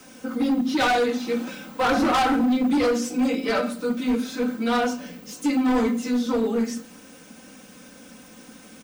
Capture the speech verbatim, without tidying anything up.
Венчающих пожар небесный и обступивших нас стеной тяжелой.